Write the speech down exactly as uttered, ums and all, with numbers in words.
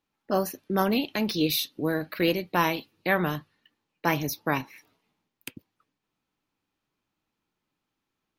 Both Moni and Gish were created by Irma by his breath.